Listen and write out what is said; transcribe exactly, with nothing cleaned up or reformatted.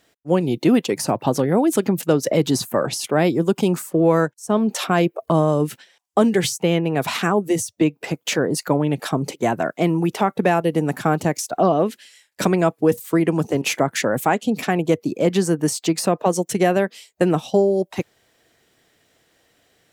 When you do a jigsaw puzzle, you're always looking for those edges first, right? You're looking for some type of understanding of how this big picture is going to come together. And we talked about it in the context of coming up with freedom within structure. If I can kind of get the edges of this jigsaw puzzle together, then the whole picture